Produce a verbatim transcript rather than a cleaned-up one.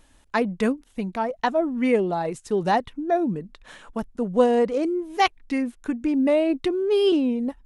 I don't think I ever realized till that moment what the word invective could be made to mean.